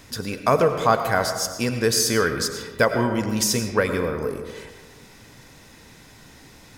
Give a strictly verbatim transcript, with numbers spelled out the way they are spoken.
to the other podcasts in this series that we're releasing regularly.